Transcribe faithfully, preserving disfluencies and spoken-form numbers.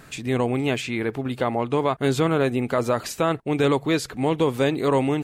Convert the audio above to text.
din România și Republica Moldova în zonele din Kazahstan, unde locuiesc moldoveni, români